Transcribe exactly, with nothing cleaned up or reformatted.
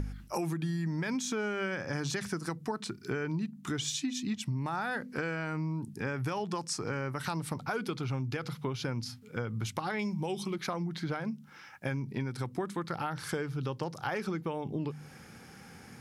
Over die mensen zegt het rapport uh, niet precies iets, maar uh, uh, wel dat uh, we gaan ervan uit dat er zo'n dertig procent uh, besparing mogelijk zou moeten zijn. En in het rapport wordt er aangegeven dat dat eigenlijk wel een onder...